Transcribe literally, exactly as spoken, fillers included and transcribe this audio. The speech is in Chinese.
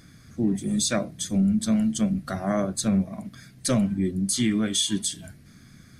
傅君孝从征准噶尔阵亡，郑云继位世职。